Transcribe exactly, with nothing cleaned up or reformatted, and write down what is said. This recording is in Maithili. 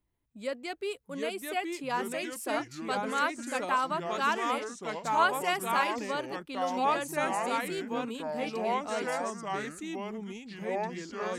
यद्यपि उन्नैस सए छियासठि सँ पद्माक कटावक कारणे छओ सए साठि वर्ग किलोमीटर सँ बेसी भूमि घटि गेल अछि।